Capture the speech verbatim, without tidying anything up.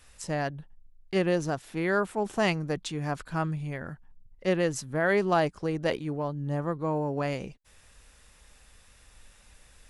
said, "It is a fearful thing that you have come here. It is very likely that you will never go away."